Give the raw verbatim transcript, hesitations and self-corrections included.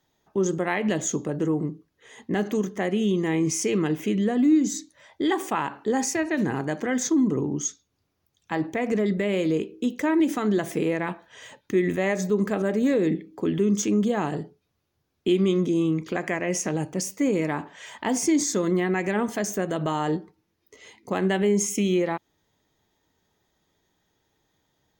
O sbraida al suo padron. Na turtarina insema al fil la lus la fa la serenada pral sombrus. Al pegre il bele i cani fan la fera, pül vers d'un cavariöl col d'un cinghial. E Minghin clacaressa la tastera, al s'insogna una gran festa da bal. Quando avven sira